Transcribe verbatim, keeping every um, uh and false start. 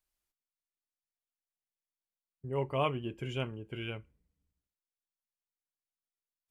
Yok abi, getireceğim getireceğim.